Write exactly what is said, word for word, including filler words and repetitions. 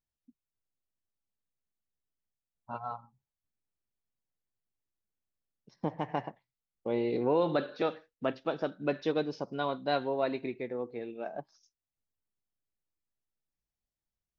हाँ। वही वो बच्चों, बचपन सब बच्चों का जो सपना होता है वो वाली क्रिकेट वो खेल रहा है।